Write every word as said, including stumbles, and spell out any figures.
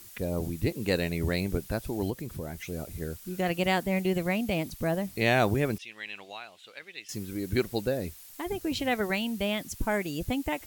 Uh, we didn't get any rain, but that's what we're looking for actually out here. You got to get out there and do the rain dance, brother. Yeah, we haven't seen rain in a while, so every day seems to be a beautiful day. I think we should have a rain dance party. You think that